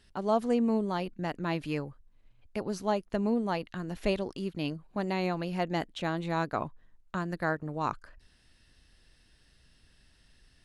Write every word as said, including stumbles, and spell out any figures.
A lovely moonlight met my view. It was like the moonlight on the fatal evening when Naomi had met John Jago on the garden walk.